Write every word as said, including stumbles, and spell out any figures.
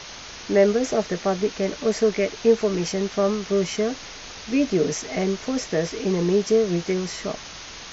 Members of the public can also get information from brochures, videos and posters in a major retail shop.